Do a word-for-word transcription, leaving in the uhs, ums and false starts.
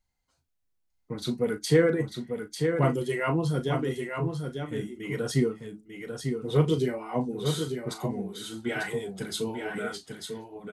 Fue súper chévere, súper chévere. Cuando llegamos allá, Cuando me llegamos allá, me en migración, en migración. Nosotros llevábamos, nosotros llevábamos, pues como es un viaje de tres horas, tres horas.